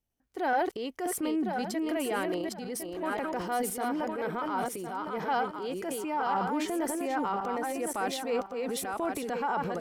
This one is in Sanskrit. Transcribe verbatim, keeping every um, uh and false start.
अत्र एकस्मिन् द्विचक्रयाने विस्फोटकः संलग्नः आसीत्, यः एकस्य आभूषणस्य आपणस्य पार्श्वे विस्फोटितः अभवत्।